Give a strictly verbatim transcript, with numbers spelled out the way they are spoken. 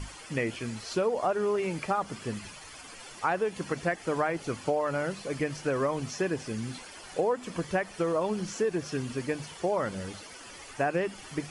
nations so utterly incompetent either to protect the rights of foreigners against their own citizens or to protect their own citizens against foreigners, that it